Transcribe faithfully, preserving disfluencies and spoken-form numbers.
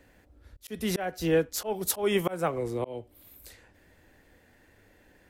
去地下街抽抽一番赏的时候，